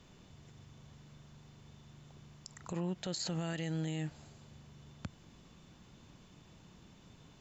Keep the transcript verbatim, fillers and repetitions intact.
круто сваренные